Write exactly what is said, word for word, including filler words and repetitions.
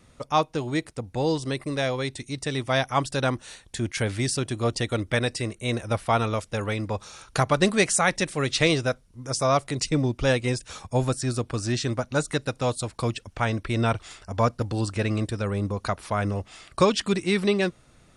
Out the week, the Bulls making their way to Italy via Amsterdam to Treviso to go take on Benetton in the final of the Rainbow Cup. I think we're excited for a change that the South African team will play against overseas opposition. But let's get the thoughts of Coach Pine Pienaar about the Bulls getting into the Rainbow Cup final. Coach, good evening. And